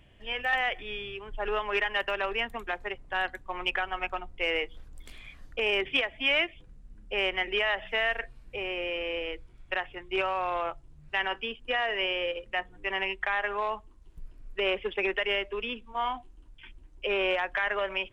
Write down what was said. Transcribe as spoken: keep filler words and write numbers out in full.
Daniela, y un saludo muy grande a toda la audiencia, un placer estar comunicándome con ustedes. Eh, sí, así es. En el día de ayer eh, trascendió la noticia de la asunción en el cargo de subsecretaria de Turismo, eh, a cargo del Ministerio